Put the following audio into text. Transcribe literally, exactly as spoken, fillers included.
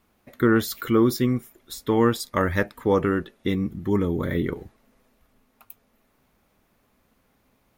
Edgar's clothing stores are headquartered in Bulawayo.